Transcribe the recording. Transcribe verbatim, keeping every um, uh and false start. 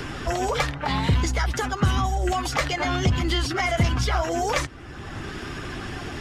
Ooh, stop talking about who I'm sticking and licking, just mad at they chose.